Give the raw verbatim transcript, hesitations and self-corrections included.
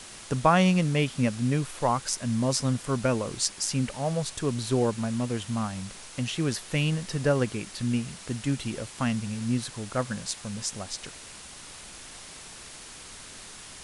The buying and making of the new frocks and muslin furbelows seemed almost to absorb my mother's mind, and she was fain to delegate to me the duty of finding a musical governess for Miss Lester.